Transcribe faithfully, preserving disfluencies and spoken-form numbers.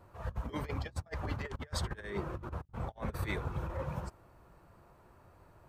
moving just like we did yesterday on the field.